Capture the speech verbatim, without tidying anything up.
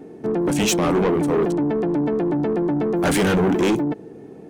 مفيش معلومة بنفوتها. عارفين هنقول ايه؟